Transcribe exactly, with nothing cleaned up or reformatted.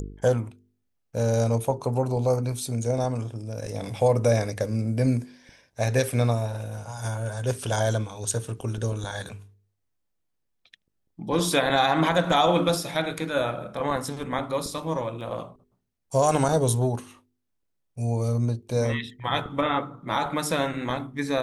حلو. آه، انا بفكر برضو والله، نفسي من زمان اعمل ال- يعني الحوار ده، يعني كان من ضمن اهدافي ان انا الف العالم او اسافر كل دول العالم. بص، احنا اهم حاجه التعاون، بس حاجه كده طالما هنسافر معاك جواز سفر ولا؟ اه انا معايا باسبور ومت. ماشي، معاك بقى، معاك مثلا معاك فيزا